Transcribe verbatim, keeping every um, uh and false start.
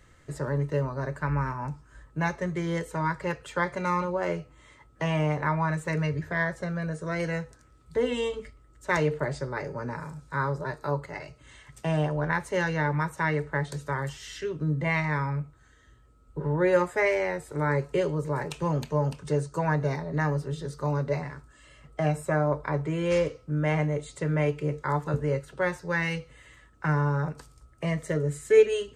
or anything was gonna come on. Nothing did, so I kept trekking on away. And I want to say maybe five, ten minutes later, bing, tire pressure light went on. I was like, okay. And when I tell y'all, my tire pressure started shooting down real fast. Like, it was like, boom, boom, just going down. The numbers was just going down. And so I did manage to make it off of the expressway um, into the city.